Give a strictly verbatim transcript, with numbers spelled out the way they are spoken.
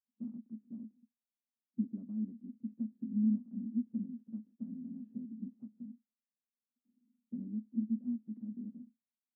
sagte Cloud. Mittlerweile glich die Stadt für ihn nur noch einem glitzernden Strassstein in einer schäbigen Fassung. Wenn er jetzt in Südafrika wäre,